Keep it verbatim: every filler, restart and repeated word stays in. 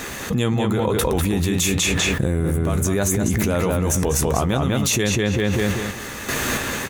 Nie mogę odpowiedzieć w bardzo jasny i klarowny sposób, a mianowicie